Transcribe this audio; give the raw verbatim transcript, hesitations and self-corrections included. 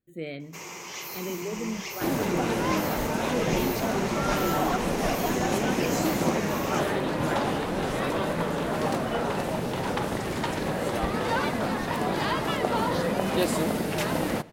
in, and they live in this Yes, sir.